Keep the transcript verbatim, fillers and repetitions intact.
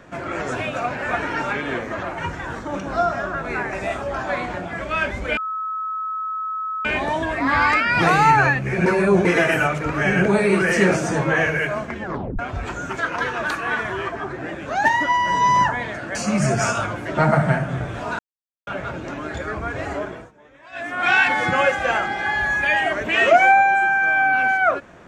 Wait just a minute. Jesus. All right.